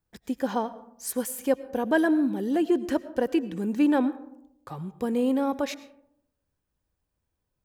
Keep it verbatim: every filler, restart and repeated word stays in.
कार्तिकः स्वस्य प्रबलं मल्लयुद्धप्रतिद्वन्द्विनं कम्पनेन अपश्यत्।